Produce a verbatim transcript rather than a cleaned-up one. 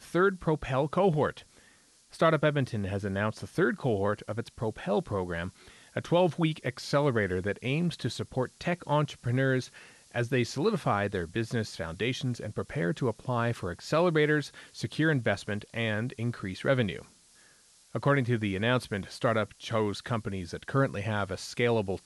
third Propel cohort. Startup Edmonton has announced the third cohort of its Propel program, a twelve-week accelerator that aims to support tech entrepreneurs as they solidify their business foundations and prepare to apply for accelerators, secure investment, and increase revenue. According to the announcement, Startup chose companies that currently have a scalable